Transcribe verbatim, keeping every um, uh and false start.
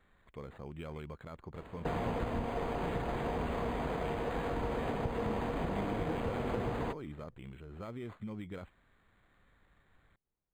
ktoré sa udialo iba krátko pred koncom. Stojí za tým, že zaviesť nový graf